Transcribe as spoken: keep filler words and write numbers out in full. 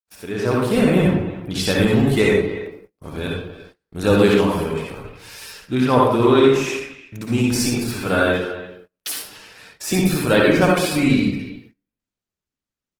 três é o que é mesmo. Isto é mesmo o que é. Estão a ver? Mas é o dois nove dois. dois nove dois, domingo cinco de fevereiro. cinco de fevereiro, eu já percebi